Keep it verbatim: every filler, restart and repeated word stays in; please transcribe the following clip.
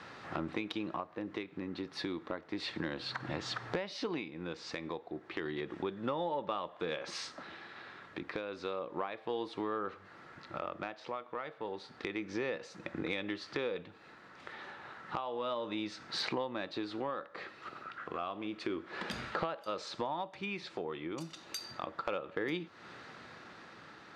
I'm thinking authentic ninjutsu practitioners, especially in the Sengoku period, would know about this, because uh, rifles were uh, matchlock rifles did exist, and they understood how well these slow matches work. Allow me to cut a small piece for you. I'll cut a very